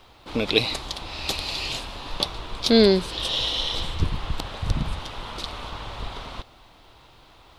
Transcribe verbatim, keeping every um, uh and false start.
Definitely. Hmm.